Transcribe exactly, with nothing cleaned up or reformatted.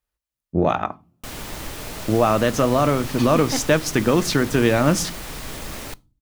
Wow. Wow, that's a lot of a lot of steps to go through, to be honest.